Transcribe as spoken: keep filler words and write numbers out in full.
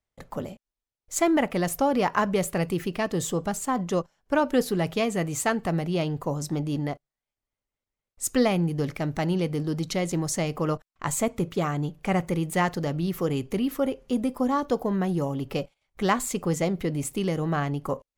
Ercole. Sembra che la storia abbia stratificato il suo passaggio proprio sulla chiesa di Santa Maria in Cosmedin. Splendido il campanile del dodicesimo secolo, a sette piani, caratterizzato da bifore e trifore e decorato con maioliche, classico esempio di stile romanico,